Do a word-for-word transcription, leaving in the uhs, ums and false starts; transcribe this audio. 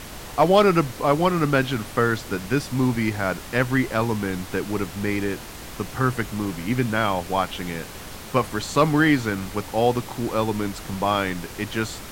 I wanted to I wanted to mention first that this movie had every element that would have made it the perfect movie, even now watching it. But for some reason, with all the cool elements combined, it just